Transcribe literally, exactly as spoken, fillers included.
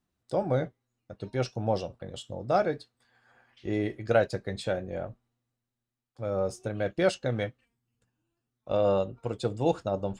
то мы эту пешку можем, конечно, ударить и играть окончание э, с тремя пешками э, против двух на одном